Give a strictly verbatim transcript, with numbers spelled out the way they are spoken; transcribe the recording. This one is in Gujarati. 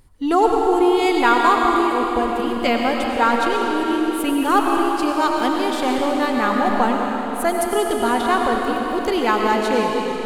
લોપબુરીએ લામાબુરી ઉપરથી તેમજ પ્રાચીનબુરી, સિંઘાબુરી જેવા અન્ય શહેરોના નામો પણ સંસ્કૃત ભાષા પરથી ઉતરી આવ્યા છે.